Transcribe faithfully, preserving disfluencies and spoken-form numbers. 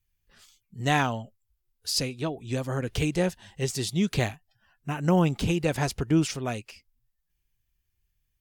now say, yo, you ever heard of K-Dev? It's this new cat. Not knowing K-Dev has produced for like